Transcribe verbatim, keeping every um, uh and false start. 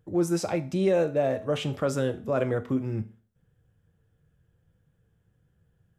was this idea that Russian President Vladimir Putin